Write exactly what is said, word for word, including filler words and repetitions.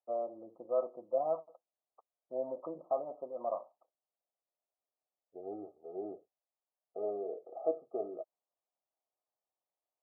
لتجارة الذهب ومقيم حاليا في الإمارات. جميل جميل. حتة